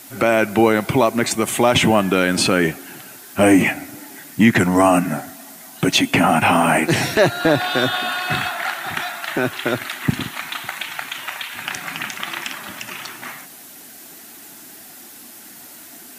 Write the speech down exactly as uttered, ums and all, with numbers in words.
bad boy and pull up next to the Flash one day and say, hey, you can run, but you can't hide.